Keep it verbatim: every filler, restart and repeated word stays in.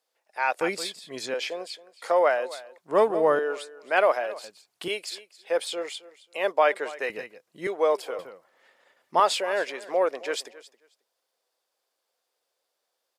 Athletes, musicians, co-eds, road warriors, metalheads, geeks, hipsters, and bikers dig it. You will too. Monster Energy is more than just a...